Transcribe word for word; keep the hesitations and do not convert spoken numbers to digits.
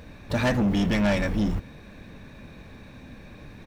จะให้ผมบีบยังไงนะพี่